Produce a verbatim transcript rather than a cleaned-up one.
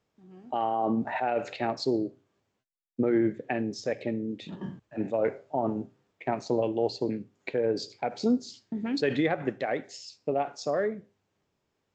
mm-hmm. um, have council move and second and vote on Councillor Lawson Kerr's absence. Mm-hmm. So do you have the dates for that? Sorry.